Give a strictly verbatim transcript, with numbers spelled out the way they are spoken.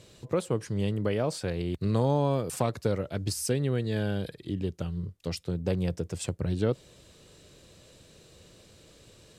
Вопрос, в общем, я не боялся, и... но фактор обесценивания или там то, что да нет, это все пройдет,